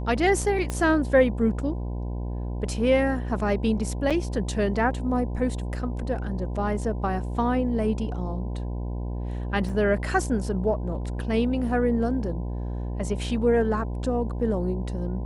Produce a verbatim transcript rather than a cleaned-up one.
I dare say it sounds very brutal, but here have I been displaced and turned out of my post of comforter and adviser by a fine lady aunt, and there are cousins and what not claiming her in London, as if she were a lapdog belonging to them.